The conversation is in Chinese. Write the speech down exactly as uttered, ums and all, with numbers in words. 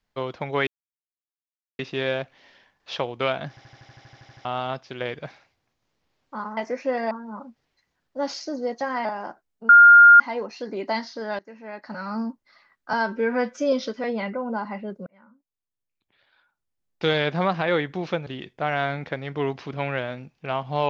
就通过一些手段啊之类的。啊，就是、嗯、那视觉障碍嗯还有视力，但是就是可能呃，比如说近视特别严重的，还是怎么样？对，他们还有一部分的力，当然肯定不如普通人。然后。